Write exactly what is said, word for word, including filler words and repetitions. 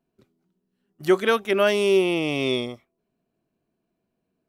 Yo creo que no hay...